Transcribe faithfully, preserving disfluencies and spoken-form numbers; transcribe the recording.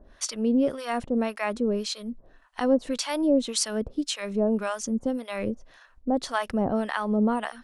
Immediately after my graduation, I was for ten years or so a teacher of young girls in seminaries, much like my own alma mater.